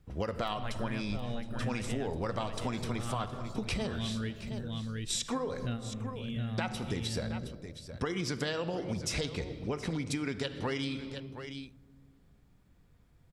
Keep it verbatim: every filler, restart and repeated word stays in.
What about like twenty twenty-four? What about twenty twenty-five? Who cares? Screw it. No, Screw it. No, That's what they've said. That's what they've said. Brady's available. We take it. What can we do to get Brady? Get Brady